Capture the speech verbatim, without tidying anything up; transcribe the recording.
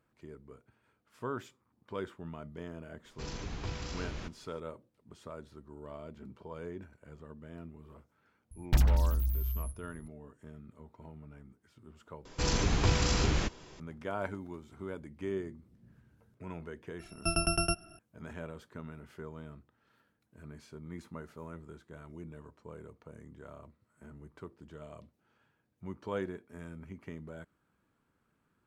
kid. But first place where my band actually went and set up besides the garage and played as our band was a little bar that's not there anymore in Oklahoma named, it was called, and the guy who was who had the gig went on vacation or something, and they had us come in and fill in, and they said, need somebody to fill in for this guy, and we'd never played a paying job, and we took the job, and we played it, and he came back.